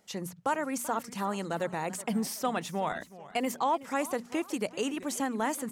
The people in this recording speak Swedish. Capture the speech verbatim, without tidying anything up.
buttery soft Italian leather bags, and so much more. And is all priced at fifty to eighty percent less than